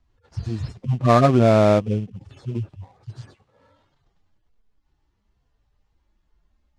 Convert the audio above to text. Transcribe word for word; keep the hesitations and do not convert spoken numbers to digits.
C'est c'est comparable à bah, une compétition de sport, ça c'est sûr.